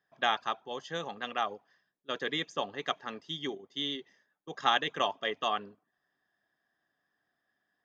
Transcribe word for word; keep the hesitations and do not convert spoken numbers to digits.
ดาห์ครับ voucher ของทางเราเราจะรีบส่งให้กับทางที่อยู่ที่ลูกค้าได้กรอกไปตอน